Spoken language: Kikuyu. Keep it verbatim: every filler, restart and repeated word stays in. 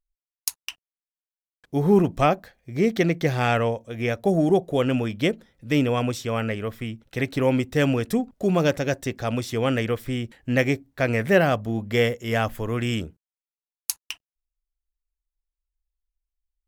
Uhuru Park gĩkĩ nĩ kĩharo gĩa kũhurũkwo nĩ mũingĩ thĩinĩ wa mũciĩ wa Nairobi. Kĩrĩ kilomita ĩmwe tu kuma gatagatĩ ka mũciĩ wa Nairobi na gĩkang'ethera mbunge ya bũrũri.